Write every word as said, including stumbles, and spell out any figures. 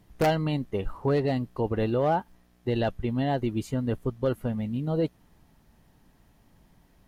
Actualmente juega en Cobreloa de la Primera División de fútbol femenino de Chile.